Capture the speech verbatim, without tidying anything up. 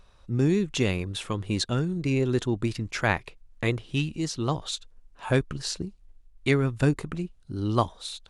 Move James from his own dear little beaten track, and he is lost, hopelessly, irrevocably lost.